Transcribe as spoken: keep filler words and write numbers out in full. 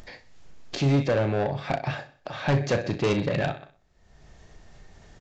気づいたらもうは入っちゃっててみたいな。